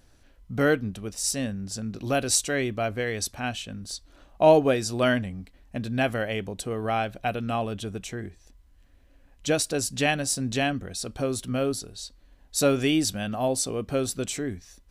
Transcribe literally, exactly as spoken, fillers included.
burdened with sins and led astray by various passions, always learning and never able to arrive at a knowledge of the truth. Just as Jannes and Jambres opposed Moses, so these men also opposed the truth,